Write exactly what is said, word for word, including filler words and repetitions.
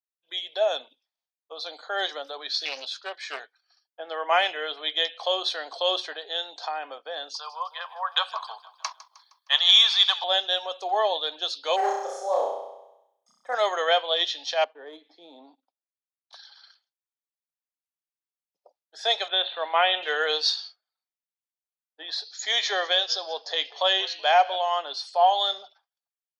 be done. Those encouragement that we see in the Scripture. And the reminder as we get closer and closer to end-time events, it will get more difficult and easy to blend in with the world and just go with the flow. Turn over to Revelation chapter eighteen. Think of this reminder as these future events that will take place. Babylon is fallen.